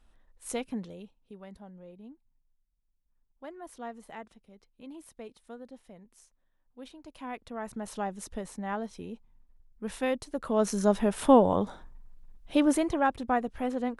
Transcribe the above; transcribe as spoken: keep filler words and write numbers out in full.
Secondly, he went on reading, when Maslova's advocate, in his speech for the defence, wishing to characterise Maslova's personality, referred to the causes of her fall, he was interrupted by the President